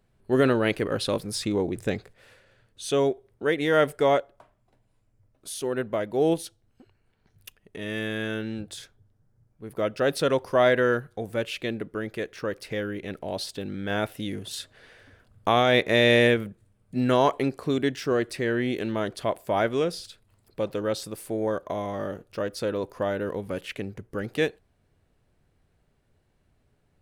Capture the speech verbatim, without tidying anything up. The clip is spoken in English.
we're going to rank it ourselves and see what we think. So right here I've got sorted by goals. And we've got Draisaitl, Kreider, Ovechkin, DeBrincat, Troy Terry, and Austin Matthews. I have not included Troy Terry in my top five list, but the rest of the four are Draisaitl, Kreider, Ovechkin, DeBrincat.